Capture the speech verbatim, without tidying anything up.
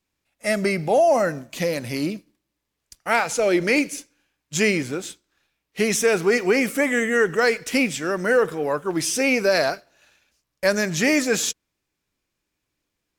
and be born, can he? All right, so he meets Jesus. He says, we, we figure you're a great teacher, a miracle worker. We see that. And then Jesus